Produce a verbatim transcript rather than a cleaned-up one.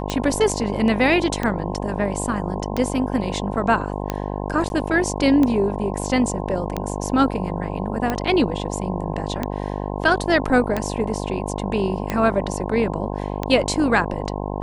She persisted in a very determined, though very silent, disinclination for Bath, caught the first dim view of the extensive buildings, smoking in rain, without any wish of seeing them better, felt their progress through the streets to be, however disagreeable, yet too rapid,